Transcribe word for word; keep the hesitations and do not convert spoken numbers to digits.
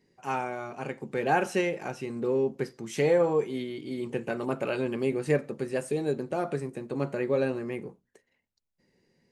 a, a recuperarse haciendo pues pusheo y, y intentando matar al enemigo, ¿cierto? Pues ya estoy en desventaja, pues intento matar igual al enemigo.